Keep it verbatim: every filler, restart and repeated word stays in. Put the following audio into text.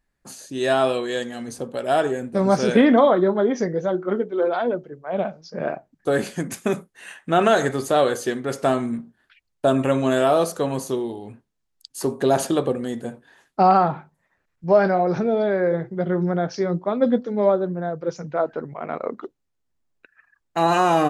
demasiado bien a mis operarios, No, entonces sí, no, ellos me dicen que es alcohol que te lo dan de primera, o sea, estoy... No, no, es que tú sabes, siempre están tan remunerados como su, su clase lo permite. ah, bueno, hablando de, de remuneración, ¿cuándo es que tú me vas a terminar de presentar a tu hermana, loco?